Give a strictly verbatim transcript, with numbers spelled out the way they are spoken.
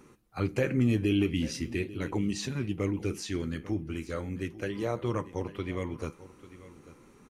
Al termine delle visite, la commissione di valutazione pubblica un dettagliato rapporto di valutazione.